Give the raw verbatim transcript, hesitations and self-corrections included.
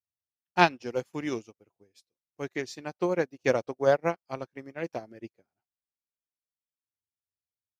Angelo è furioso per questo, poiché il senatore ha dichiarato guerra alla criminalità americana.